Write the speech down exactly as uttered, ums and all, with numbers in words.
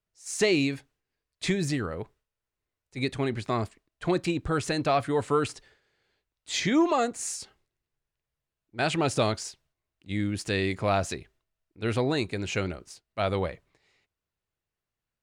save two zero to get twenty percent off, twenty percent off your first two months. Mastermind Stocks, you stay classy. There's a link in the show notes, by the way.